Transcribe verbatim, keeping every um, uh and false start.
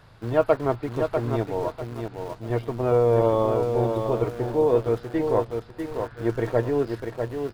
У меня так на пику так не было. Не было. Мне чтобы был декодер пику, пику, мне приходилось, мне приходилось